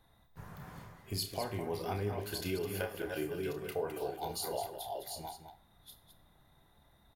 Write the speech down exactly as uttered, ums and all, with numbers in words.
His party was unable to deal effectively with the rhetorical onslaught.